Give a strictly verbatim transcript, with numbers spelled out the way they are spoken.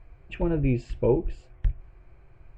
Each one of these spokes